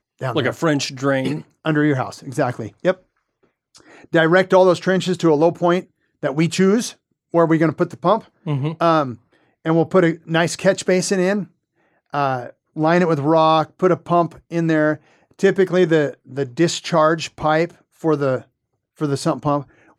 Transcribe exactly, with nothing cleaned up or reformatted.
Down like there. A French drain. Under your house. Exactly. Yep. Direct all those trenches to a low point that we choose. Where are we going to put the pump? Mm-hmm. Um, and we'll put a nice catch basin in, uh, line it with rock, put a pump in there. Typically the, the discharge pipe for the, for the sump pump